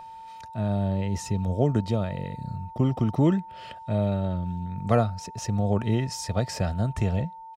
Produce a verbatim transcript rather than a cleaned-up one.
Euh, et c'est mon rôle de dire eh, cool, cool, cool. Euh, voilà, c'est, c'est mon rôle. Et c'est vrai que c'est un intérêt